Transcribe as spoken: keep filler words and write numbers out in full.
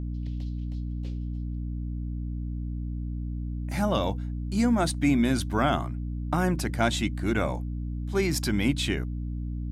Hello, you must be Miz Brown. I'm Takashi Kudo. Pleased to meet you.